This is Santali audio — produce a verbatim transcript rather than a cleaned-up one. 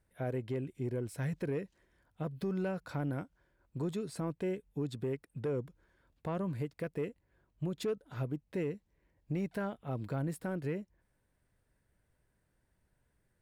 ᱟᱨᱮᱜᱮᱞ ᱤᱨᱟᱹᱞ ᱥᱟᱹᱦᱤᱛ ᱨᱮ ᱟᱵᱽᱫᱩᱞᱞᱟᱦ ᱠᱷᱟᱱᱼᱟᱜ ᱜᱩᱡᱩᱜ ᱥᱟᱣᱛᱮ ᱩᱡᱽᱵᱮᱠ ᱫᱟᱹᱵᱽ ᱯᱟᱨᱚᱢ ᱦᱮᱡ ᱠᱟᱛᱮ ᱢᱩᱪᱟᱹᱫ ᱦᱟᱹᱵᱤᱡᱛᱮ ᱱᱤᱛᱟᱜ ᱟᱯᱷᱜᱟᱱᱤᱥᱛᱟᱱ ᱨᱮ